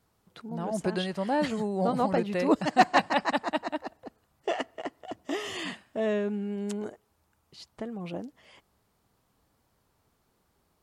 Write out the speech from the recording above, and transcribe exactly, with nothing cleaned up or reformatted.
tout le monde non, le on sache. Peut donner ton âge ou on, non, non, on pas le du tait. Tout. euh, je suis tellement jeune.